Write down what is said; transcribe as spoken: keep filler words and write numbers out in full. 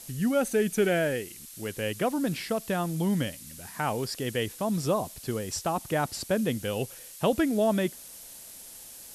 U S A Today. With a government shutdown looming, the House gave a thumbs up to a stopgap spending bill helping lawmakers